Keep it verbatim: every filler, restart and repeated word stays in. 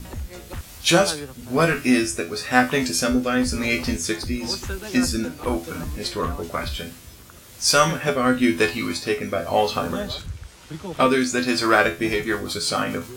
Just what it is that was happening to Semmelweis in the eighteen sixties is an open historical question. Some have argued that he was taken by Alzheimer's, others that his erratic behavior was a sign of